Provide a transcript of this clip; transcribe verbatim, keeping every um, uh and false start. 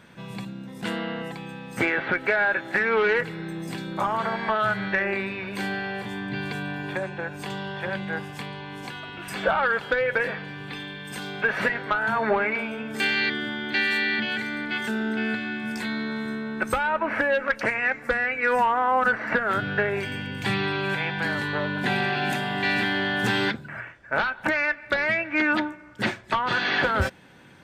Guess we gotta do it on a Monday. Tender, tender. Sorry, baby, this ain't my way. The Bible says I can't bang you on a Sunday. Amen, brother. I can't bang you on a Sunday.